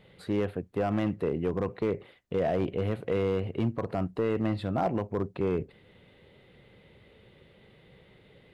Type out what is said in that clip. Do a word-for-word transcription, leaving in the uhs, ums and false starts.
Sí, efectivamente, yo creo que eh, ahí es, es importante mencionarlo porque